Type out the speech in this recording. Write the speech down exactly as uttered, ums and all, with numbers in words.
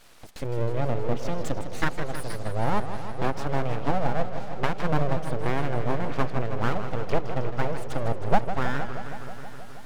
In addition to the possibilities of the world, matrimonial halo, matrimony makes a man and a woman husband and wife and get in place to live with God.